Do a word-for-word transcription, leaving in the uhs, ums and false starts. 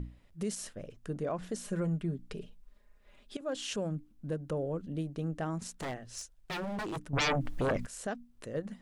this way to the officer on duty. He was shown the door leading downstairs, only it won't be accepted